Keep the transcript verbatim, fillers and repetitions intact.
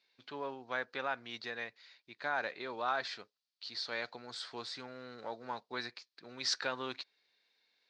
muito vai pela mídia, né? E cara, eu acho que isso aí é como se fosse um alguma coisa que um escândalo